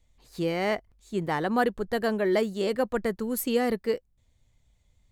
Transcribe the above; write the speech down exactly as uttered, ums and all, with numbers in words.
ஐய, இந்த அலமாரி புத்தகங்கள்ல ஏகப்பட்ட தூசியா இருக்கு.